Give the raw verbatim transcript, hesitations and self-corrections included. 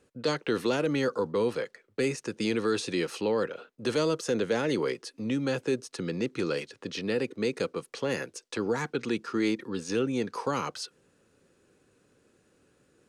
Doctor Vladimir Orbovic, based at the University of Florida, develops and evaluates new methods to manipulate the genetic makeup of plants to rapidly create resilient crops